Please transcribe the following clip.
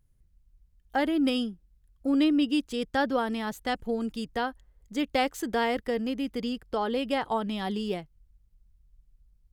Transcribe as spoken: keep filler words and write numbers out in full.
अरे नेईं! उ'नें मिगी चेता दोआने आस्तै फोन कीता जे टैक्स दायर करने दी तरीक तौले गै औने आह्‌ली ऐ।